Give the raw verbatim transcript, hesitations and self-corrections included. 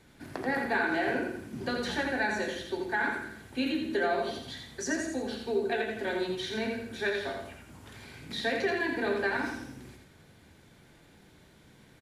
Gargamel do trzech razy sztuka, Filip Droszcz, Zespół Szkół Elektronicznych w Rzeszowie. Trzecia nagroda